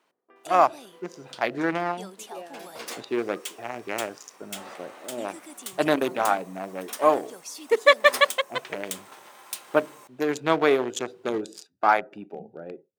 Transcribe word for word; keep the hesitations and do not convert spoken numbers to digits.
Oh, this is Hydra now? Yeah. And she was like, yeah, I guess. And I was like, yeah. And then they died, and I was like, oh, okay. But there's no way it was just those five people, right?